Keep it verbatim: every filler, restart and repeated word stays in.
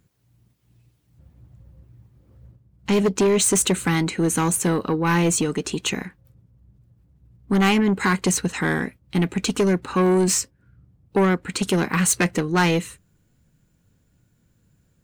I have a dear sister friend who is also a wise yoga teacher. When I am in practice with her in a particular pose or a particular aspect of life,